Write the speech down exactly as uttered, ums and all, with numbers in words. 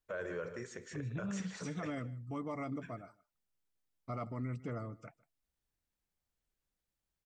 Para divertirse, excel- ah, Ujú. excelente. Déjame, voy borrando para, para ponerte la otra.